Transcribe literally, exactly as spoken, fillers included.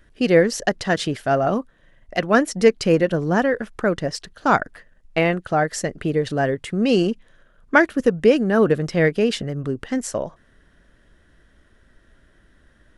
Peters, a touchy fellow, at once dictated a letter of protest to Clark, and Clark sent Peters' letter to me, marked with a big note of interrogation in blue pencil.